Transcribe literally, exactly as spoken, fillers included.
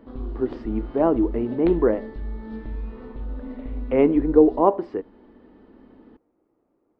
perceived value, a name brand. And you can go opposite.